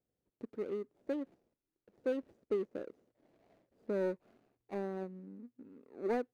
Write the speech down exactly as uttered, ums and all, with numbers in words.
to create safe safe spaces. So um, what